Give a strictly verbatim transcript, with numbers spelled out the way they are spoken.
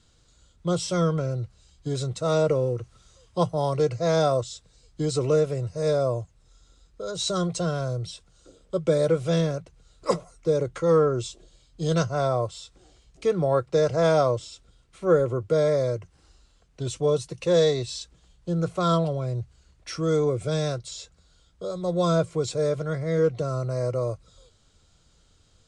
My sermon is entitled, A Haunted House is a Living Hell. Uh, sometimes a bad event that occurs in a house can mark that house forever bad. This was the case in the following true events. Uh, my wife was having her hair done at a